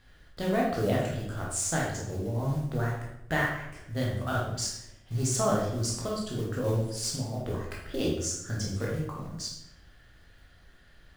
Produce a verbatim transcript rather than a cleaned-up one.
Directly after he caught sight of a long black back, then of others, and he saw that he was close to a drove of small black pigs hunting for acorns.